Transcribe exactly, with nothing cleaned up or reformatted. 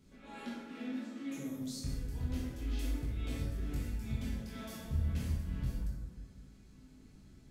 Drums.